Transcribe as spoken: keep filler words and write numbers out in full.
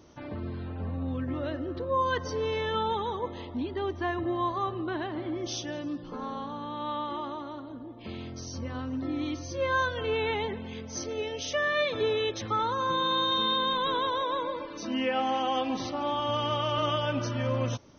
无论多久，你都在我们身旁，相依相恋，情深意长。江山就是